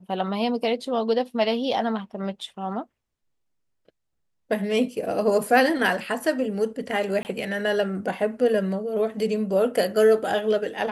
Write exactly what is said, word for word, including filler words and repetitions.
فلما هي ما كانتش موجودة في ملاهي انا ما اهتمتش، فاهمة؟ فهماكي. اه هو فعلا على حسب المود بتاع الواحد. يعني انا لما بحب لما بروح دريم بارك اجرب اغلب الالعاب